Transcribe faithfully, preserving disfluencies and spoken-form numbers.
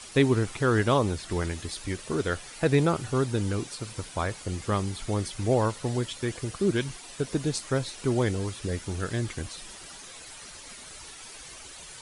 They would have carried on this duenna dispute further, had they not heard the notes of the fife and drums once more, from which they concluded that the distressed duenna was making her entrance.